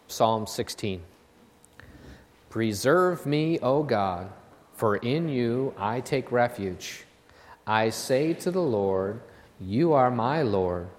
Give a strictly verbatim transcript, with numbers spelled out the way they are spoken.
Psalm sixteen. Preserve me, O God, for in you I take refuge. I say to the Lord, you are my Lord.